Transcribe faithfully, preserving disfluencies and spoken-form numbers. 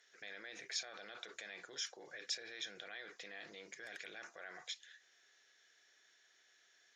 Meile meeldiks saada natukenegi usku, et see seisund on ajutine ning ühel hetkel läheb paremaks.